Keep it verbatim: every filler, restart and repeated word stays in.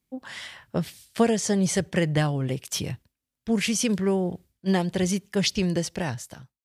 fără să ni se predea o lecție. Pur și simplu ne-am trezit că știm despre asta.